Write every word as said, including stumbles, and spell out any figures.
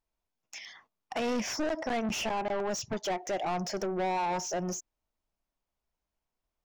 A flickering shadow was projected onto the walls and the